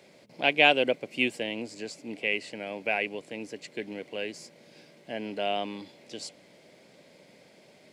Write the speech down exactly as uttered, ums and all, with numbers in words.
I gathered up a few things just in case, you know, valuable things that you couldn't replace, and um, just